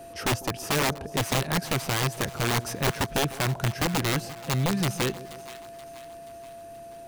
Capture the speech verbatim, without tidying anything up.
Trusted Soap is an exercise that collects entropy from contributors and uses it